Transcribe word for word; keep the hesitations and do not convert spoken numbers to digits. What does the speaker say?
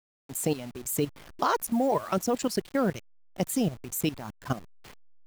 C N B C. Lots more on Social Security at C N B C dot com.